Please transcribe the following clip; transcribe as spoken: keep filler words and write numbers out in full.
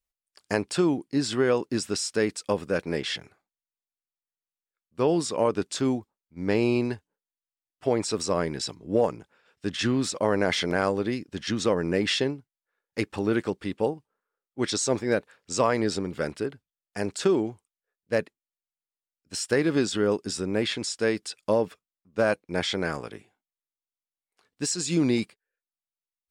And two, Israel is the state of that nation. Those are the two main points of Zionism. One, the Jews are a nationality, the Jews are a nation, a political people, which is something that Zionism invented. And two, that the state of Israel is the nation state of that nationality. This is unique